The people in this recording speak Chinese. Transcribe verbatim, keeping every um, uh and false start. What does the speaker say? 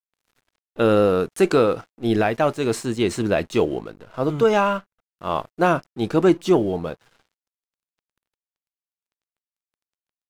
呃，这个你来到这个世界是不是来救我们的？他说、嗯、对啊，啊，那你可不可以救我们？